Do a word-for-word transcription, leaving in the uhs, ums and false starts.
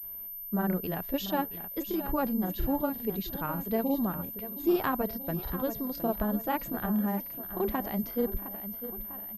Manuela Fischer ist die Koordinatorin für die Straße der Romanik. Sie arbeitet beim Tourismusverband Sachsen-Anhalt und hat einen Tipp